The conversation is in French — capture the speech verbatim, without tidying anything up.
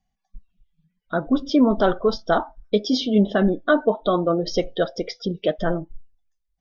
Agustí Montal Costa est issu d'une famille importante dans le secteur textile catalan.